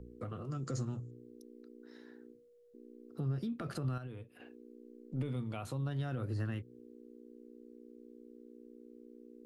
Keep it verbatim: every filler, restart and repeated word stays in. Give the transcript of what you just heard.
かな、なんかその、そのインパクトのある部分がそんなにあるわけじゃない